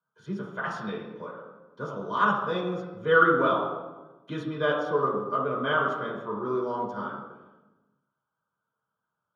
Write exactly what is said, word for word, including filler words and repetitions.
because he's a fascinating player. Does a lot of things very well. Gives me that sort of, I've been a Mavericks fan for a really long time.